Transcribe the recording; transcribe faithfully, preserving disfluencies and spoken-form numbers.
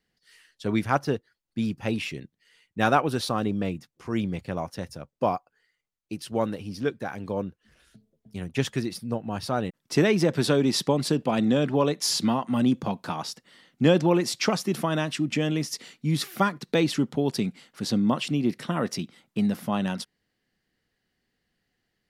So we've had to be patient. Now, that was a signing made pre-Mikel Arteta, but it's one that he's looked at and gone, you know, just because it's not my signing. Today's episode is sponsored by NerdWallet's Smart Money Podcast. NerdWallet's trusted financial journalists use fact-based reporting for some much-needed clarity in the finance.